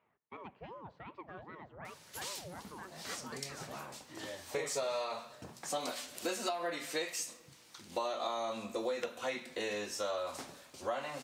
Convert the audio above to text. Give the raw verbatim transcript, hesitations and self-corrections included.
Fix uh some. This is already fixed, but um the way the pipe is uh running.